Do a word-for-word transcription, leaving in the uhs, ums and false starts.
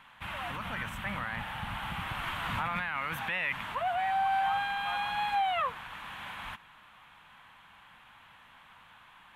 It looked like a stingray. I don't know, it was big.